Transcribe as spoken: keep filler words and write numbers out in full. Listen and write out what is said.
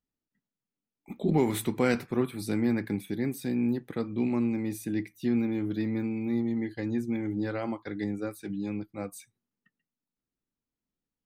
Куба выступает против замены Конференции непродуманными селективными временными механизмами вне рамок Организации Объединенных Наций.